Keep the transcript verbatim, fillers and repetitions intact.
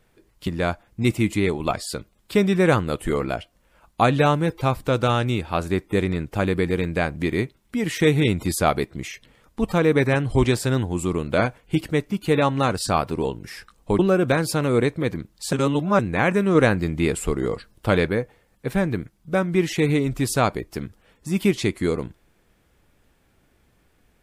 Killa neticeye ulaşsın. Kendileri anlatıyorlar. Allame Taftadani Hazretlerinin talebelerinden biri bir şeyhe intisap etmiş. Bu talebeden hocasının huzurunda hikmetli kelamlar sadır olmuş. Bunları ben sana öğretmedim, sıralımma nereden öğrendin diye soruyor. Talebe, efendim ben bir şeyhe intisap ettim, zikir çekiyorum.